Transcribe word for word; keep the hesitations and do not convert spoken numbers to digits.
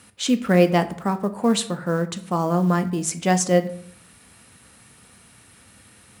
She prayed that the proper course for her to follow might be suggested.